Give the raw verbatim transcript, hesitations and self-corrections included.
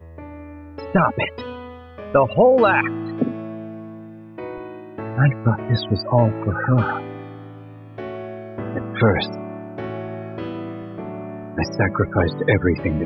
Stop it. The whole act. I thought this was all for her. At first, I sacrificed everything to